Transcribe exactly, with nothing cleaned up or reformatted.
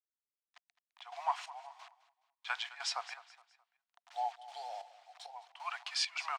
De alguma forma, já devia saber, numa altura, numa altura que se os meus